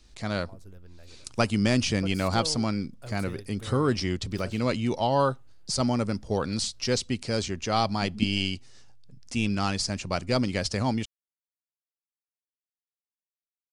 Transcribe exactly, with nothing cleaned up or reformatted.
kind of, like you mentioned, but you know, still, have someone kind of encourage you to be like, you know what, you are someone of importance. Just because your job might be deemed non-essential by the government, you got to stay home. You're